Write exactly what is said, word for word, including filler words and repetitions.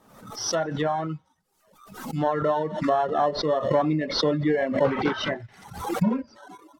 Sir John Murdoch was also a prominent soldier and politician.